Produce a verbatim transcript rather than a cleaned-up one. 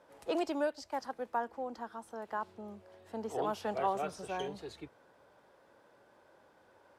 irgendwie die Möglichkeit hat mit Balkon, Terrasse, Garten, finde ich es immer schön, draußen zu sein. Es gibt